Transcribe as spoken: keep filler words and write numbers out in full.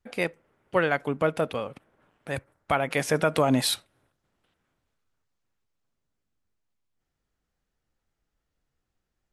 que es por la culpa del tatuador. Pues, ¿para qué se tatúan eso?